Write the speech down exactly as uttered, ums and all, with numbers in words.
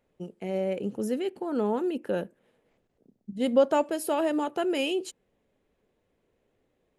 é, inclusive econômica, de botar o pessoal remotamente.